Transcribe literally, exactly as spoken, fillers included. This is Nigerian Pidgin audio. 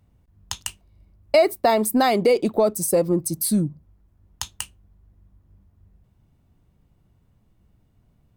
eight times nine dey equal to seventy-two.